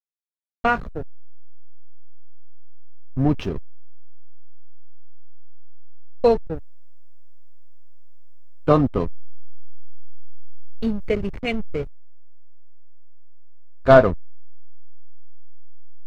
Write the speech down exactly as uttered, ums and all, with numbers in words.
Bajo. Mucho. Poco. Tonto. Inteligente. Caro.